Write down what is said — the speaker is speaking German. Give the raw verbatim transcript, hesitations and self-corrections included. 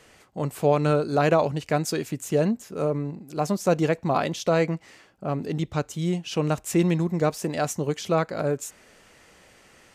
und vorne leider auch nicht ganz so effizient. Ähm, lass uns da direkt mal einsteigen ähm, in die Partie. Schon nach zehn Minuten gab es den ersten Rückschlag, als